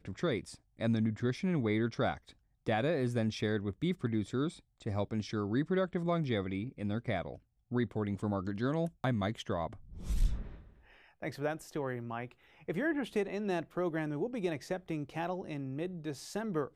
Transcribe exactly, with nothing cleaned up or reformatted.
traits and the nutrition and weight are tracked. Data is then shared with beef producers to help ensure reproductive longevity in their cattle. Reporting for Market Journal, I'm Mike Straub. Thanks for that story, Mike. If you're interested in that program, we'll begin accepting cattle in mid-December.